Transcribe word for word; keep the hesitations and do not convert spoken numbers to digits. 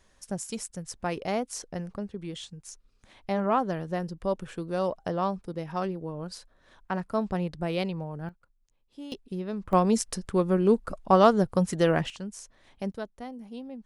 assistance by ads and contributions. And rather than the Pope should go alone to the holy wars, unaccompanied by any monarch, he even promised to overlook all other considerations and to attend him in